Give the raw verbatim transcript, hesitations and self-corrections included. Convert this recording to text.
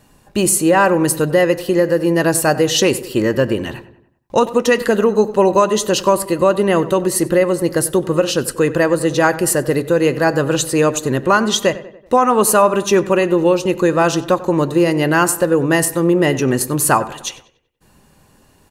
P C R umjesto devet hiljada dinara sada je šest hiljada dinara. Od početka drugog polugodišta školske godine autobusi prevoznika Stup Vršac koji prevoze đake sa teritorije grada Vršca i opštine Plandište ponovo saobraćaju po redu vožnje koji važi tokom odvijanja nastave u mesnom i međumesnom saobraćaju.